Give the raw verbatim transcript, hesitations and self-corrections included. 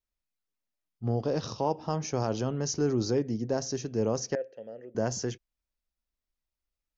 موقع خواب هم شوهرجان مثل روزای دیگه دستشو دراز کرد تا من رو دستش بگیرم.